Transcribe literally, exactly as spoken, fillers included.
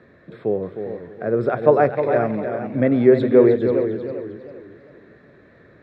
For uh, there was, I felt like um, many years ago we had this